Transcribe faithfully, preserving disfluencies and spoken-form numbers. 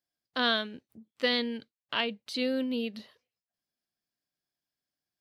um, then I do need